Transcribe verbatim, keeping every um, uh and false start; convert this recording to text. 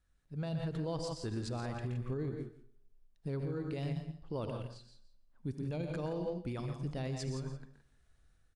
The men had lost the desire to improve. They were again plodders, with no goal beyond the day's work.